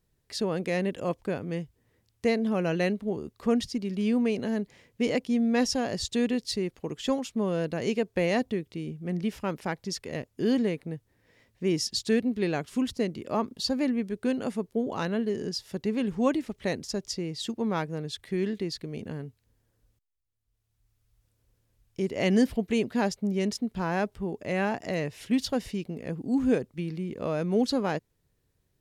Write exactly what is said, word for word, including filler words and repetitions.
så han gerne et opgør med. Den holder landbruget kunstigt i live, mener han, ved at give masser af støtte til produktionsmåder, der ikke er bæredygtige, men ligefrem faktisk er ødelæggende. Hvis støtten blev lagt fuldstændig om, så vil vi begynde at forbruge anderledes, for det vil hurtigt forplante sig til supermarkedernes kølediske, mener han. Et andet problem, Carsten Jensen peger på, er, at flytrafikken er uhørt billig, og at motorvej